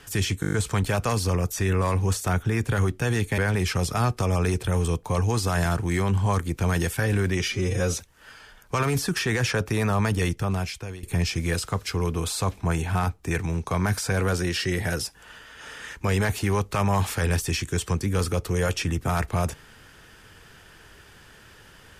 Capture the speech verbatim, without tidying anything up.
fejlesztési központját azzal a céllal hozták létre, hogy tevékenységgel és az általa létrehozottakkal hozzájáruljon Hargita megye fejlődéséhez, valamint szükség esetén a megyei tanács tevékenységéhez kapcsolódó szakmai háttérmunka megszervezéséhez. Mai meghívottam a fejlesztési központ igazgatója, Csilip Árpád.